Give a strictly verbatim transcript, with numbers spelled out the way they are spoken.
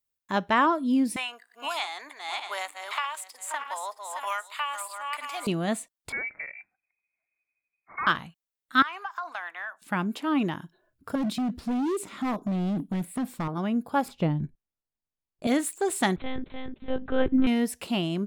about using when with past simple or past continuous. Hi, I'm a learner from China. Could you please help me with the following question? Is the sentence "the good news came"